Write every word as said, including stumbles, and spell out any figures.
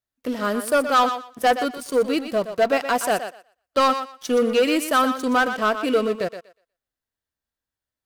ल्हानसो गांव जातूंत सोबीत धबधबे आसात तो शृंगेरी सावन सुमार धा किलोमीटर.